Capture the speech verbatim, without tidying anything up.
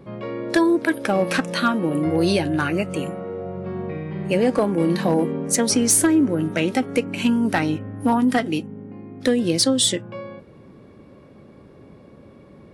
都不夠給他們每人拿一點。有一個門徒，就是西門彼得的兄弟安德烈，對耶穌說：